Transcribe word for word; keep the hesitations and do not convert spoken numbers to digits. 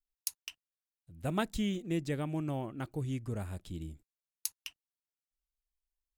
Thamaki nĩ njega mũno na kũhingũra hakiri.